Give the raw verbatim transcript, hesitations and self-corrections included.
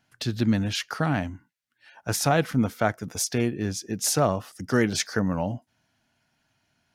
to diminish crime. Aside from the fact that the state is itself the greatest criminal,